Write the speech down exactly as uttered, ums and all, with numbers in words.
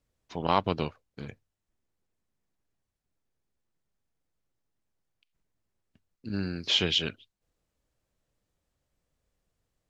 走拉巴豆腐，对，嗯，是是，